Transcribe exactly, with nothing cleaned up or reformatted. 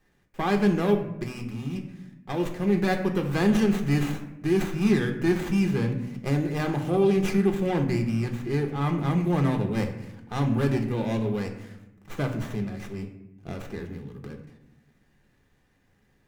five and oh, baby. I was coming back with a vengeance this this year, this season, and I'm holding true to form, baby. It's, it, I'm I'm going all the way. I'm ready to go all the way. Stephen's team actually uh, scares me a little bit.